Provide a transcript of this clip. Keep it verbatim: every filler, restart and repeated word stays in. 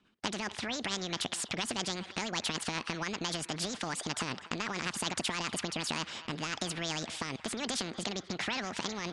I developed three brand new metrics: progressive edging, early weight transfer, and one that measures the G-force in a turn. And that one, I have to say, I got to try it out this winter in Australia, and that is really fun. This new addition is going to be incredible for anyone